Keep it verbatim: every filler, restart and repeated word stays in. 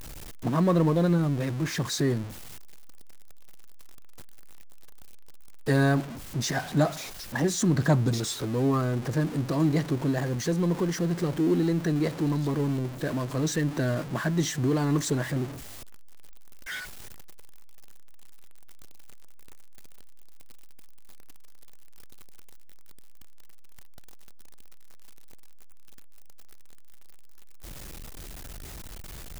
محمد رمضان انا ما بحبوش شخصيا. آه، مش ع- لا، بحسه متكبر يا اسطى، اللي هو انت فاهم، انت اه نجحت وكل حاجه، مش لازم اما كل شويه تطلع تقول اللي انت نجحت ونمبر ون وبتاع، ما خلاص انت محدش بيقول على نفسه انا حلو.